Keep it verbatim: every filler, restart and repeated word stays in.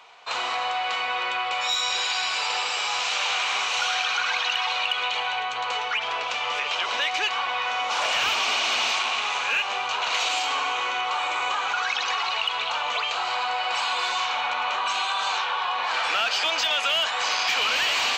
巻き込んじまうぞ。これで